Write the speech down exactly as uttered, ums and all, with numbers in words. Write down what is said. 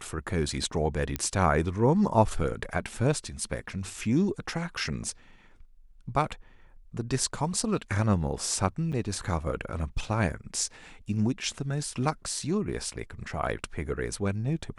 for a cosy straw-bedded sty, the room offered, at first inspection, few attractions. But the disconsolate animal suddenly discovered an appliance in which the most luxuriously contrived piggeries were notably